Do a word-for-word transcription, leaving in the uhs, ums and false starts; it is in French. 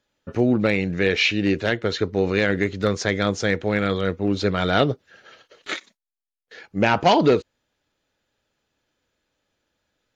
pool, ben, il devait chier les tanks parce que pour vrai, un gars qui donne cinquante-cinq points dans un pool, c'est malade. Mais à part de